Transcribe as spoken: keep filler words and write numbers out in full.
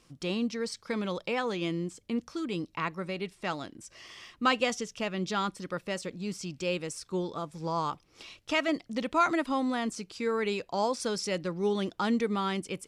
dangerous criminal aliens, including aggravated felons. My guest is Kevin Johnson, a professor at U C Davis School of Law. Kevin, the Department of Homeland Security also said the ruling undermines its